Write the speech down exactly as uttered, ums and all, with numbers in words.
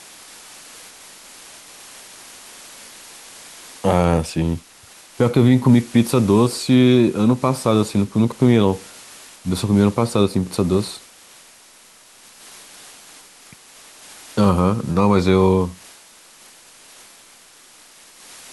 Ah, sim. Pior que eu vim comer pizza doce ano passado, assim, nunca nunca comi, não. Eu só comi ano passado, assim, pizza doce. Aham, não, mas eu.